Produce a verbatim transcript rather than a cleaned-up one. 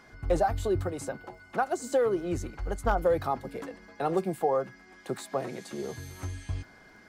is actually pretty simple. Not necessarily easy, but it's not very complicated. And I'm looking forward to explaining it to you.